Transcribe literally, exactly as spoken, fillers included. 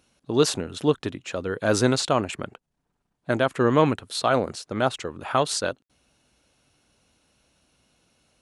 The listeners looked at each other as in astonishment, and after a moment of silence the master of the house said,